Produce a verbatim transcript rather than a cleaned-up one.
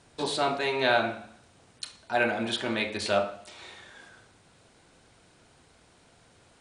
something, um, I don't know, I'm just going to make this up.